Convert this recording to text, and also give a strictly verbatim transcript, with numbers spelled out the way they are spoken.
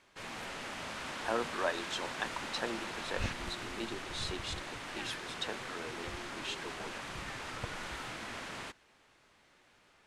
Arab raids on Aquitanian possessions immediately ceased and peace was temporarily restored.